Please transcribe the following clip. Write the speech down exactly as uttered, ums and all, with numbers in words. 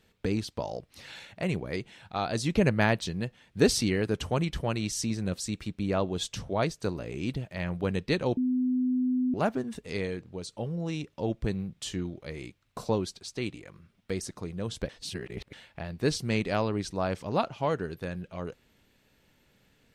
baseball. Anyway, uh, as you can imagine, this year, the twenty twenty season of C P B L was twice delayed, and when it did open eleventh, it was only open to a closed stadium, basically no spectators. And this made Ellery's life a lot harder than our